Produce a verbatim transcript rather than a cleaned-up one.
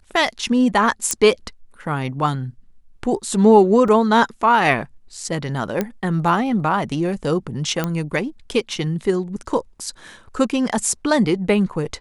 "Fetch me that spit," cried one. "Put some more wood on that fire," said another, and by and by the earth opened, showing a great kitchen filled with cooks, cooking a splendid banquet.